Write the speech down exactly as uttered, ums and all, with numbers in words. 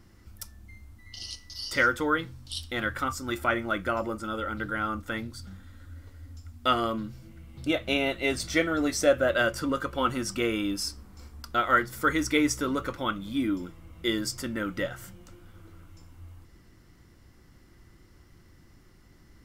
territory and are constantly fighting like goblins and other underground things. Um, yeah, and it's generally said that uh, to look upon his gaze, uh, or for his gaze to look upon you, is to know death.